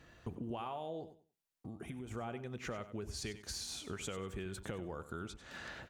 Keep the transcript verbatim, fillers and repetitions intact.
while he was riding in the truck with six or so of his coworkers,